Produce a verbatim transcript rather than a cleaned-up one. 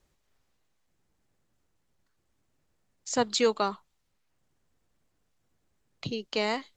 सब्जियों का। ठीक है।